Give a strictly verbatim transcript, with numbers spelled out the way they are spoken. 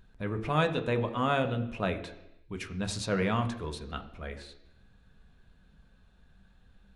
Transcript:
They replied that they were iron and plate, which were necessary articles in that place.